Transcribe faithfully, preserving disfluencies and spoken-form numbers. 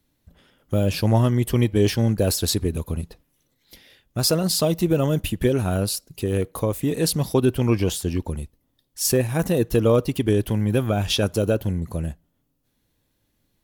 و شما هم میتونید بهشون دسترسی پیدا کنید. مثلا سایتی به نام پیپل هست که کافیه اسم خودتون رو جستجو کنید. صحت اطلاعاتی که بهتون میده وحشت زدتون میکنه.